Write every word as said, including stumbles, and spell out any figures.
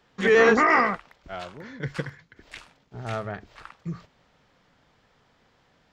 Bravo. All right.